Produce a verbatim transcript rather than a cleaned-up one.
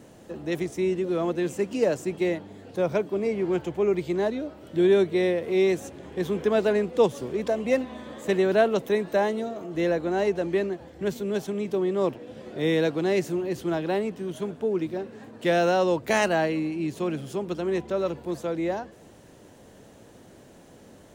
déficit hídrico y vamos a tener sequía, así que trabajar con ellos, con nuestro pueblo originario, yo creo que es, es un tema talentoso. Y también celebrar los treinta años de la CONADI también no es, no es un hito menor. Eh, la CONADI es, un, es una gran institución pública que ha dado cara y, y sobre sus hombros también está la responsabilidad